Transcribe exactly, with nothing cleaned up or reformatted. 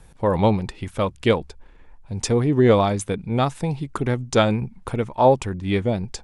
For a moment he felt guilt, until he realized that nothing he could have done could have altered the event.